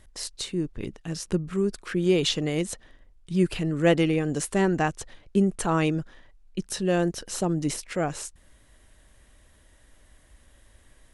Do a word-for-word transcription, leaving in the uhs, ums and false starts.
Stupid as the brute creation is, you can readily understand that, in time, it learned some distrust.